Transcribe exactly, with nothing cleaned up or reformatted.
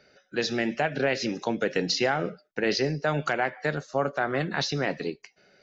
L'esmentat règim competencial presenta un caràcter fortament asimètric.